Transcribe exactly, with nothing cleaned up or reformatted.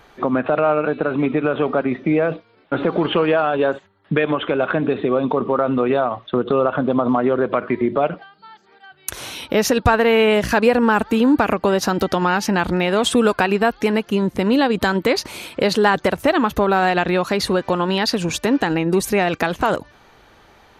comenzar a retransmitir las Eucaristías. Este curso ya, ya vemos que la gente se va incorporando ya, sobre todo la gente más mayor, de participar. Es el padre Javier Martín, párroco de Santo Tomás en Arnedo. Su localidad tiene quince mil habitantes, es la tercera más poblada de La Rioja y su economía se sustenta en la industria del calzado.